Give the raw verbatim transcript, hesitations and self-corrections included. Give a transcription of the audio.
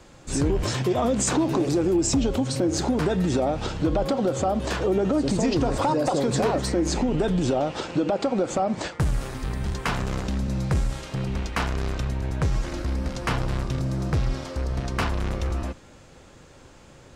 Et un discours que vous avez aussi, je trouve que c'est un discours d'abuseur, de batteur de femmes. Le gars qui dit « je te frappe parce que tu es », c'est un discours d'abuseur, de batteur de femmes.